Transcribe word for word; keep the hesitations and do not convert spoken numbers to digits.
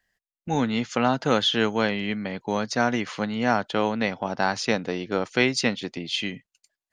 慕尼弗拉特是位于美国加利福尼亚州内华达县的一个非建制地区。